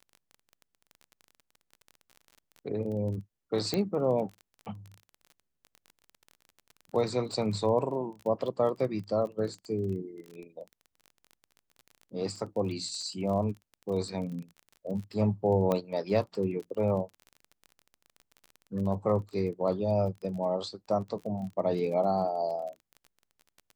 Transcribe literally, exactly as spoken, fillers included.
Eh, pues sí, pero pues el sensor va a tratar de evitar este, esta colisión pues en un tiempo inmediato, yo creo. No creo que vaya a demorarse tanto como para llegar a